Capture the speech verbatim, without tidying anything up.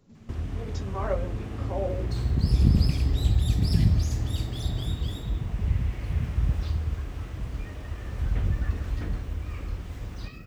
Maybe tomorrow it'll be cold.